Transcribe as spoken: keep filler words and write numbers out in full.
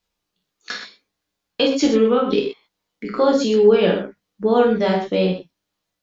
It's probably because you were born that way.